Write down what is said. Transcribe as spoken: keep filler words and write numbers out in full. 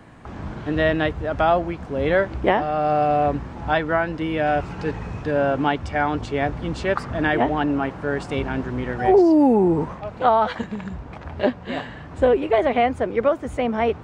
And then I, about a week later, yeah. um, I run the, uh, the, the my town championships, and I yeah. won my first eight hundred meter race. Ooh. Okay. Oh. Yeah. So you guys are handsome. You're both the same height.